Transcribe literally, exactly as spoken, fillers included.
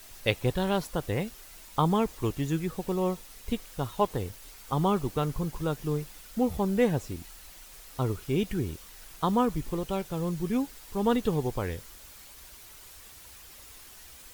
একেটা ৰাস্তাতে আমাৰ প্ৰতিযোগীসকলৰ ঠিক কাষতে আমাৰ দোকানখন খোলাক লৈ মোৰ সন্দেহ আছিল আৰু সেইটোৱেই আমাৰ বিফলতাৰ কাৰণ বুলিও প্ৰমাণিত হ'ব পাৰে।